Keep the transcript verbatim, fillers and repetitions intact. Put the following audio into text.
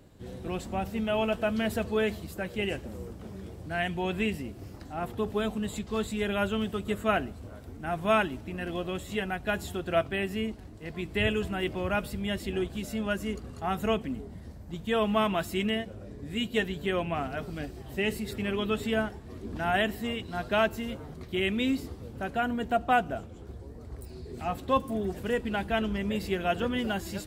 Προσπαθεί με όλα τα μέσα που έχει στα χέρια του να εμποδίζει αυτό που έχουν σηκώσει οι εργαζόμενοι το κεφάλι, να βάλει την εργοδοσία να κάτσει στο τραπέζι, επιτέλους να υπογράψει μια συλλογική σύμβαση ανθρώπινη. Δικαίωμά μας είναι, δίκαια δικαίωμα έχουμε θέση στην εργοδοσία, να έρθει, να κάτσει και εμείς θα κάνουμε τα πάντα. Αυτό που πρέπει να κάνουμε εμείς οι εργαζόμενοι, να